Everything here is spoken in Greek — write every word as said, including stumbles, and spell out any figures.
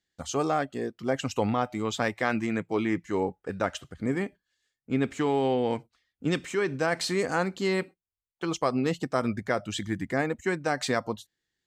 όλα και τουλάχιστον στο μάτι ως eye candy είναι πολύ πιο εντάξει το παιχνίδι. Είναι πιο, είναι πιο εντάξει, αν και τέλος πάντων έχει και τα αρνητικά του συγκριτικά, είναι πιο εντάξει από